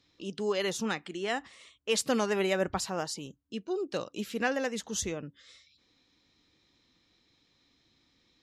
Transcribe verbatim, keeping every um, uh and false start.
y tú eres una cría, esto no debería haber pasado así. Y punto. Y final de la discusión.